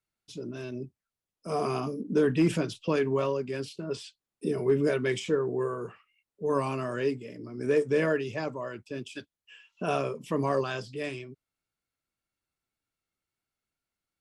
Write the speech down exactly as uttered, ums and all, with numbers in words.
and then uh, their defense played well against us. You know, we've got to make sure we're we're on our A game. I mean, they they already have our attention uh, from our last game.